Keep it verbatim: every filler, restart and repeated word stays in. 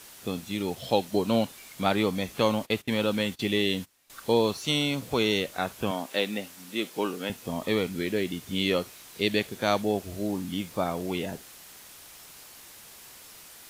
don jiro hogbono Mario Metono etimelo menjele o sin hwe aton ene de polo meton ewe nwedo editi yo ebe kaka bo ku liva we at